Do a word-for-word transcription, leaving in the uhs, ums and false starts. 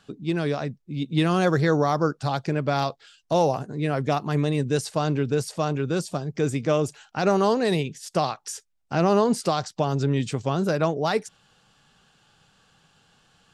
You know, I, you don't ever hear Robert talking about, oh, you know, I've got my money in this fund or this fund or this fund, because he goes, I don't own any stocks. I don't own stocks, bonds, and mutual funds. I don't like